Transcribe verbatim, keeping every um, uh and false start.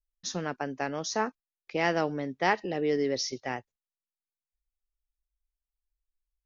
zona pantanosa que ha d'augmentar la biodiversitat.